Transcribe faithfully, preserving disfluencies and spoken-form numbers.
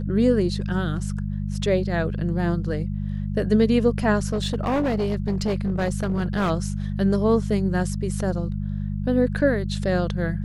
really to ask, straight out and roundly, that the medieval castle should already have been taken by someone else, and the whole thing thus be settled, but her courage failed her,